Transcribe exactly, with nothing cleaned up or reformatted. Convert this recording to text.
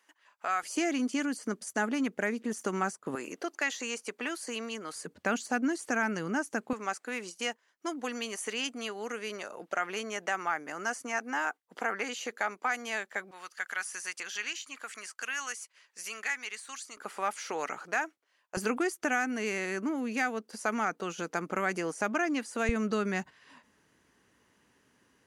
все ориентируются на постановление правительства Москвы. И тут, конечно, есть и плюсы, и минусы, потому что, с одной стороны, у нас такой в Москве везде, ну, более-менее средний уровень управления домами. У нас ни одна управляющая компания, как бы вот как раз из этих жилищников, не скрылась с деньгами ресурсников в офшорах, да? А с другой стороны, ну, я вот сама тоже там проводила собрание в своем доме.